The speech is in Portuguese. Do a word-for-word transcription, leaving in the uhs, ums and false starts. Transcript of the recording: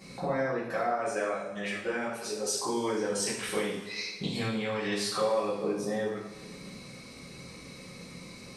com ela em casa, ela me ajudando, fazendo as coisas. Ela sempre foi em reunião de escola, por exemplo.